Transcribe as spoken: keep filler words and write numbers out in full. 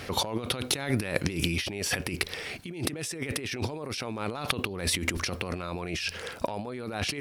Hallgathatják, de végig is nézhetik. Iménti beszélgetésünk hamarosan már látható lesz YouTube csatornámon is. A mai adás